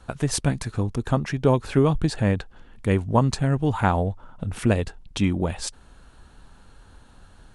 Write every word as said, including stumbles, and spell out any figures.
At this spectacle the country dog threw up his head, gave one terrible howl, and fled due west.